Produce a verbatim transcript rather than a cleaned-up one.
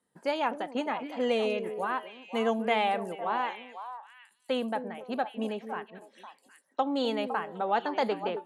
เจ๊อยากจัดที่ไหนทะเลหรือว่าในโรงแรมหรือว่าธีมแบบไหนที่แบบมีในฝันต้องมีในฝันแบบว่าตั้งแต่เด็กๆ